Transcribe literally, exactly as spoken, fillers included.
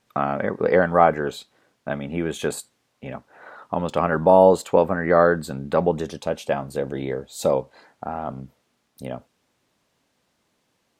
uh, Aaron Rodgers. I mean, he was just, you know, almost one hundred balls, twelve hundred yards, and double-digit touchdowns every year. So, um, you know,